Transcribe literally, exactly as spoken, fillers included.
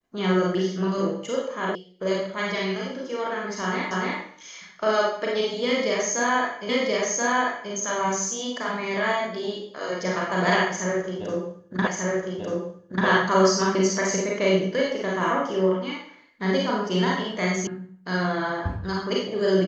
lebih mengerucut harus lebih panjangin lagi tuh keyword. Misalnya, misalnya uh, penyedia jasa jasa instalasi kamera di uh, Jakarta Barat misalnya begitu. Nah, misalnya begitu. Nah, kalau semakin spesifik kayak gitu ya kita taruh keywordnya, nanti kemungkinan intensi uh, ngeklik juga lebih